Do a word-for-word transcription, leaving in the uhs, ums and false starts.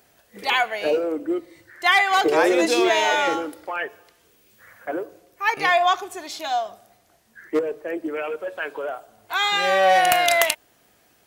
Dari. Hello, good. Dari, welcome How to the doing? show. Fine. Hello? Hi, Dari, welcome to the show. Yeah, thank you. I'm a first time caller. Hey! Yeah.